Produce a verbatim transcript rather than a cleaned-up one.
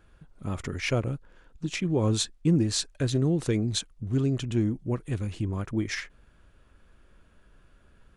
after a shudder, that she was, in this as in all things, willing to do whatever he might wish.